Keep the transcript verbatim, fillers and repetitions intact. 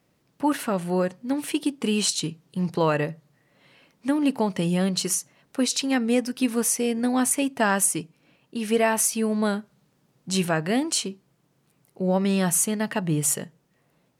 Por favor, não fique triste, implora. Não lhe contei antes, pois tinha medo que você não aceitasse e virasse uma... divagante? O homem acena a cabeça.